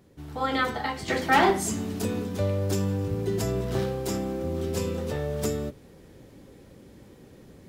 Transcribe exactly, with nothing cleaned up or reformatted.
Pulling out the extra threads.